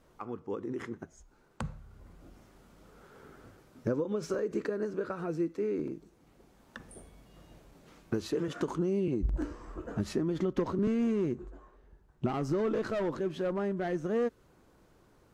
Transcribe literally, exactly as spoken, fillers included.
עמוד פה, אני נכנס. יבוא משאית, תיכנס בך חזיתית. לשם יש תוכנית, השם יש לו תוכנית. לעזור לך רוכב שמיים בעזרך.